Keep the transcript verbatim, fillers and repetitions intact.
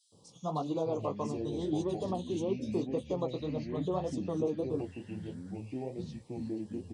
మా మంజుల గారి పర్ఫార్మెన్స్ ఏదైతే మనకి eighth September two thousand twenty one episode లో అయితే తెలుస్తుంది.